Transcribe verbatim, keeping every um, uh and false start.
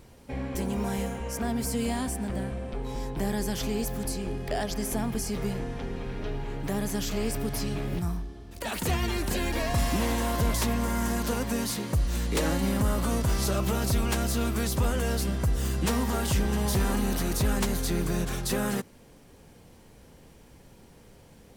Ты не моя, с нами все ясно, да? Да, разошлись пути, каждый сам по себе. Да, разошлись пути, но так тянет тебе. Меня так сильно это бесит. Я не могу сопротивляться, бесполезно. Ну почему тянет и тянет к тебе, тянет.